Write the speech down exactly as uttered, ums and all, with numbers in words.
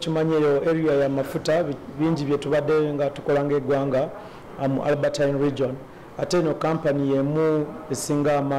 Tumanyiro area ya mafuta bingi byetubadde nga tukolanga eggwanga mu Albertine region ate no company yemu esinga